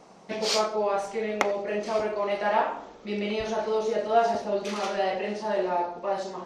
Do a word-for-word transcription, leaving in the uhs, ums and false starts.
Epokako azkenengo prentsaurreko honetara. Bienvenidos a todos y a todas a esta última rueda de prensa de la Copa de Soma.